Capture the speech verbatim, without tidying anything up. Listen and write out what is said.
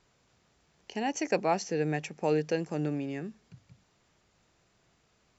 Can I Take A Bus to The Metropolitan Condominium